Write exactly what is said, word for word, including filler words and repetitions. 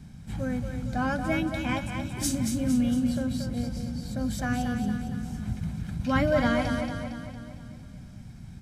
for dogs and cats in the Humane Society. Why would I?